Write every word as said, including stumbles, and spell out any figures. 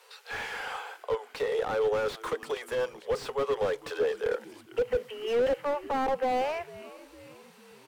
Okay, I will ask quickly then, what's the weather like today there? It's a beautiful fall day.